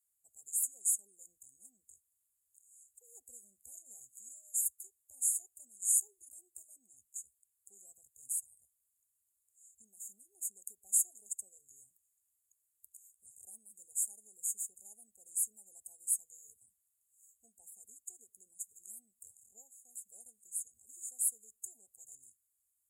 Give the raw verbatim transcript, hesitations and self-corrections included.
Aparecía el sol lentamente. Voy a preguntarle a Dios qué pasó con el sol durante la noche, pudo haber pensado. Imaginemos lo que pasó el resto del día. Las ramas de los árboles susurraban por encima de la cabeza de Eva. Un pajarito de plumas brillantes, rojas, verdes y amarillas se detuvo por allí.